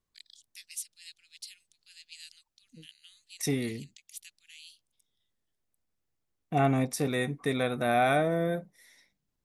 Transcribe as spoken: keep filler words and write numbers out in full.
Tal vez se puede aprovechar un poco de vida nocturna, ¿no? Viendo la Sí. gente que está por ahí. Ah, no, excelente, la verdad.